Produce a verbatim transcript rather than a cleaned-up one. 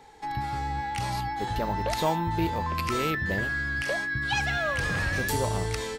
Aspettiamo che zombie. Ok, bene. Tipo, ah.